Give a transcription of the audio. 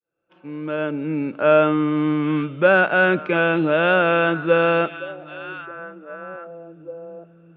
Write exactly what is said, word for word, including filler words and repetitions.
مَّنْ أَنبَأَكَ هَٰذَا